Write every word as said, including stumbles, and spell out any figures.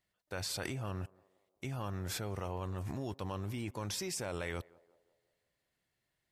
tässä ihan, ihan seuraavan muutaman viikon sisällä,